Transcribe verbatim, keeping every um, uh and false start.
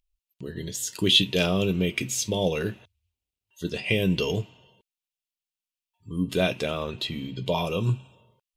We're going to squish it down and make it smaller for the handle. Move that down to the bottom.